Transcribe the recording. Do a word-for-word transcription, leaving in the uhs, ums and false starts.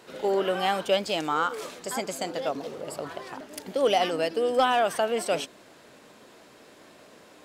ကိုလုပ်ငန်းကိုကျွမ်းကျင်မှာတစ်ဆင့်တစ်ဆင့်တက်တော့မှာလို့ပဲဆုံးဖြတ်ထားသူ့ကိုလည်းအဲ့လိုပဲသူကတော့ service တော့